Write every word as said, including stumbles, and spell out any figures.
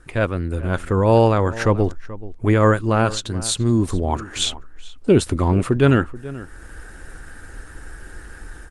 Kevin, that after all our trouble, we are at last in smooth waters. There's the gong for dinner.